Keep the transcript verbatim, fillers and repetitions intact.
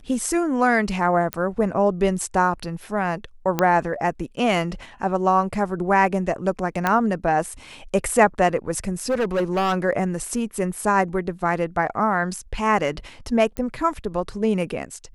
He soon learned, however, when old Ben stopped in front, or rather at the end, of a long covered wagon that looked like an omnibus, except that it was considerably longer and the seats inside were divided by arms, padded, to make them comfortable to lean against.